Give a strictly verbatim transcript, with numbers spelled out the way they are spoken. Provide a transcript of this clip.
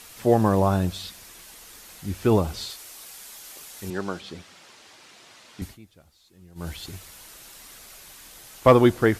form our lives. You fill us in your mercy. You teach us in your mercy. Father, we pray for